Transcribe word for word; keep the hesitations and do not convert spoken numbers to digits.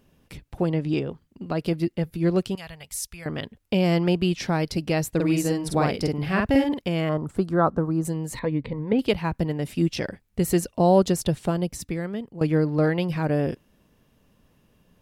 point of view. Like if if you're looking at an experiment and maybe try to guess the, the reasons why it didn't happen and figure out the reasons how you can make it happen in the future. This is all just a fun experiment where you're learning how to